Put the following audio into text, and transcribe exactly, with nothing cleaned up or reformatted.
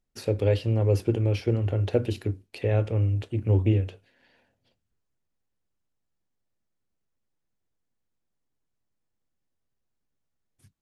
Verbrechen, aber es wird immer schön unter den Teppich gekehrt und ignoriert.